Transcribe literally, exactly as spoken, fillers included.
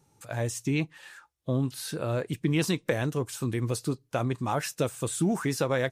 heißt die. Und äh, ich bin jetzt nicht beeindruckt von dem, was du damit machst. Der Versuch ist aber ja